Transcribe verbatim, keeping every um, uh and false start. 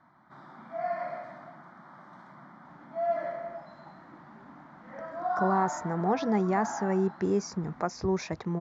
классно можно я свои песню послушать можно